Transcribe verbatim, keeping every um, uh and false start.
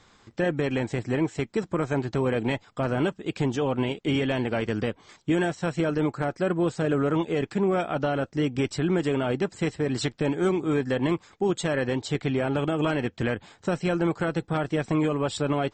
Berilen seslerin sekiz prosent töweregini gazanyp ikinji orny eýelenligi aýdyldy. Ýöne sosial demokratlar bu saýlawlaryň erkin we adalatly geçirilmejegini aýdyp ses berilişikden öň öwedleriniň bu çäreden çekilýänligini eglan edipdiler. Sosial Demokratik Partiýasynyň ýolbaşçylarynyň